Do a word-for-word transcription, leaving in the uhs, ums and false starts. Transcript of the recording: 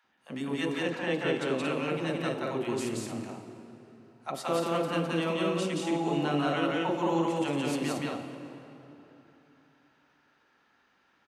미국의 탈퇴 결정을 확인했다고 보였습니다. 앞서 트럼프 대통령은 지구온난화를 거꾸로 부정했으며